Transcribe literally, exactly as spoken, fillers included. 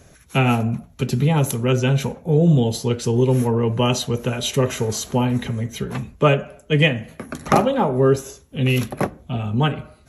Um, but to be honest, the residential almost looks a little more robust with that structural spline coming through. But again, probably not worth any uh, money.